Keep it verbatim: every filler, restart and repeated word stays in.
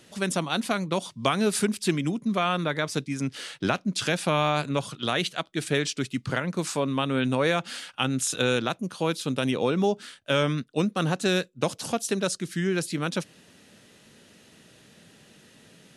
Auch wenn es am Anfang doch bange fünfzehn Minuten waren, da gab es halt diesen Lattentreffer, noch leicht abgefälscht durch die Pranke von Manuel Neuer ans äh, Lattenkreuz von Dani Olmo. Ähm, und man hatte doch trotzdem das Gefühl, dass die Mannschaft